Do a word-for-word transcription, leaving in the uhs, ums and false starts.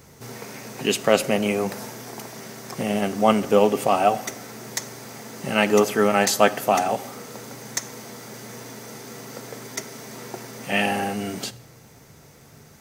I just press menu and one to build a file, and I go through and I select file, and